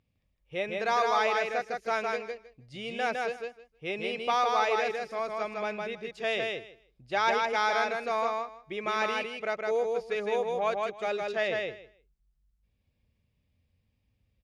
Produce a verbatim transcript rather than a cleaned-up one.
Hendra वायरसक सङ्ग genus henipavirus सँ सम्बन्धित छै, जाहि कारणसँ बीमारीक प्रकोप सेहो भऽ चुकल छै।